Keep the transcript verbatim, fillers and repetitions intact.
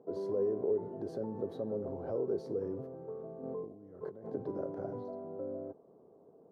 a slave or descendant of someone who held a slave, we are connected to that past.